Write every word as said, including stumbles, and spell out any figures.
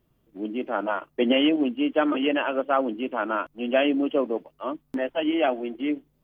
ဝန်ကြီးဌာနပညာရေးဝန်ကြီးကျန်းမာရေးနဲ့အားကစားဝန်ကြီးဌာနညွှန်ကြားရေးမှူးချုပ်တို့ပေါ့နော်နယ်စပ်ရေးရာဝန်ကြီး